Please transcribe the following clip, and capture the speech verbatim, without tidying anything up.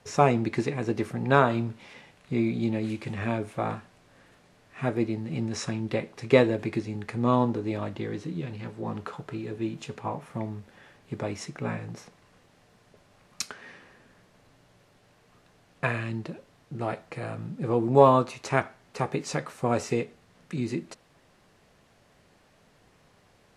same because it has a different name. You you know you can have uh, have it in in the same deck together, because in Commander the idea is that you only have one copy of each apart from your basic lands. And like um, Evolving Wilds, you tap tap it, sacrifice it, use it